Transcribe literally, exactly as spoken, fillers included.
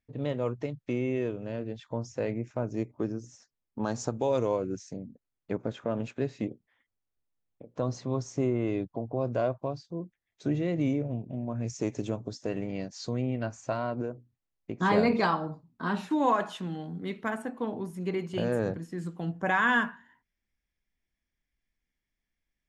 melhora o tempero, né? A gente consegue fazer coisas mais saborosas, assim. Eu particularmente prefiro. Então, se você concordar, eu posso sugerir um- uma receita de uma costelinha suína assada. O que que você Ai, acha? legal. Acho ótimo. Me passa com os ingredientes que eu É, preciso comprar.